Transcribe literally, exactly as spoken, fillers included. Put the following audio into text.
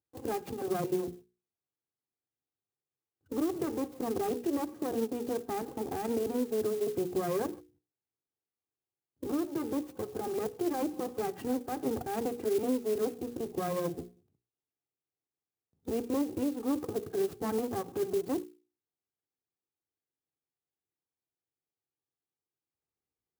Fractional value. Group the bits from right to left for integer parts and add leading zeros if required. Group the bits from left to right for fractional part and add a trailing zeros if required. Replace each group with corresponding octal digit.